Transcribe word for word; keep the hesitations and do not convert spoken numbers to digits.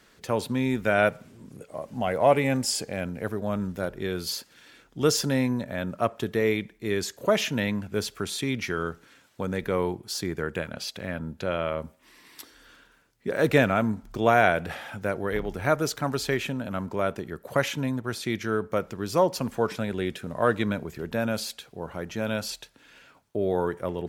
tells me that my audience and everyone that is listening and up to date is questioning this procedure when they go see their dentist. And uh, again, I'm glad that we're able to have this conversation, and I'm glad that you're questioning the procedure, but the results unfortunately lead to an argument with your dentist or hygienist, or a little